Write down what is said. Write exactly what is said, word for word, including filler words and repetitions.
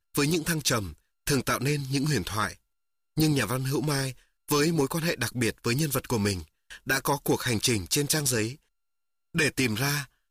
với những thăng trầm thường tạo nên những huyền thoại. Nhưng nhà văn Hữu Mai với mối quan hệ đặc biệt với nhân vật của mình đã có cuộc hành trình trên trang giấy để tìm ra